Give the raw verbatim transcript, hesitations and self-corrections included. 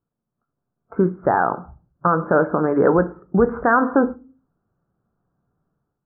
to sell on social media, which which sounds so